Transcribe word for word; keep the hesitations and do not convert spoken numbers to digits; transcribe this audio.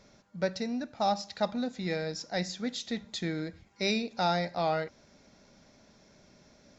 But in the past couple of years I switched it to A I R.